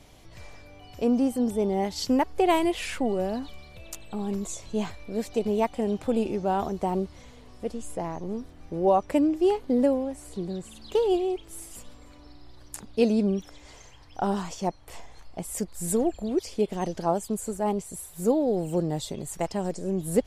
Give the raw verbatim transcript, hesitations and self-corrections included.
In diesem Sinne, schnapp dir deine Schuhe und ja, wirf dir eine Jacke und einen Pulli über und dann würde ich sagen, walken wir los. Los geht's. Ihr Lieben, oh, ich habe, es tut so gut, hier gerade draußen zu sein. Es ist so wunderschönes Wetter. Heute sind